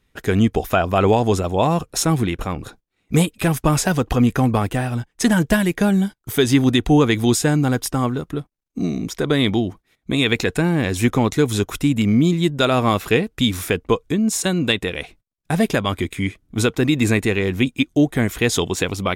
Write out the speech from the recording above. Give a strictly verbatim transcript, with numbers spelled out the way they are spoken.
reconnu pour faire valoir vos avoirs sans vous les prendre. Mais quand vous pensez à votre premier compte bancaire, tu sais, dans le temps à l'école, là, vous faisiez vos dépôts avec vos scènes dans la petite enveloppe. Là. Hum, c'était bien beau. Mais avec le temps, ce vieux compte-là vous a coûté des milliers de dollars en frais, puis vous ne faites pas une scène d'intérêt. Avec la Banque Q, vous obtenez des intérêts élevés et aucun frais sur vos services bancaires.